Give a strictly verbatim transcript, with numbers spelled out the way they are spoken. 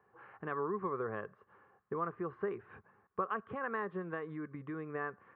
and have a roof over their heads. They want to feel safe. But I can't imagine that you would be doing that